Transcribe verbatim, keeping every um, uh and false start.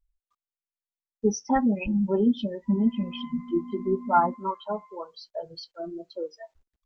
This tethering would ensure penetration due to the applied motel force by the spermatozoa.